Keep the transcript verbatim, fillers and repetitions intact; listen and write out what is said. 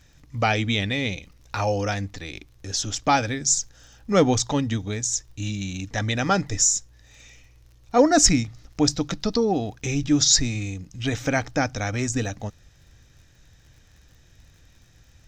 Va y viene ahora entre sus padres, nuevos cónyuges y también amantes. Aún así, puesto que todo ello se refracta a través de la